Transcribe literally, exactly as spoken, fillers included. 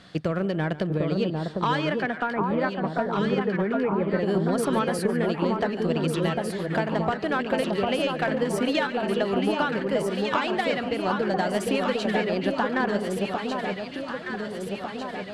தொடர்ந்து நடத்தும் வேளையில் ஆயிரக்கணக்கான ஈராக் மக்கள் அங்கிருந்து வெளியேறிய பிறகு மோசமான சூழ்நிலைகளில் தவித்து வருகின்றனர். கடந்த பத்து நாட்களில் எல்லையை கடந்து சிரியாவில் உள்ள ஒரு முகாமிற்கு ஐந்தாயிரம் பேர் வந்துள்ளதாக சேவ் தி சில்ட்ரன் என்ற தன்னார்வ